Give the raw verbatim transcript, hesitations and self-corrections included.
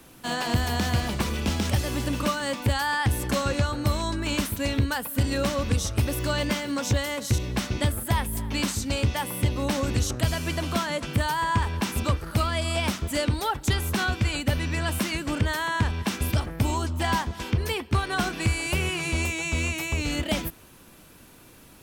Kada pitam ko je ta s kojom u mislima se ljubiš i bez koje ne možeš da zaspiš ni da se budiš. Kada pitam ko je ta zbog koje te muče snovi, da bi bila sigurna sto puta mi ponovi.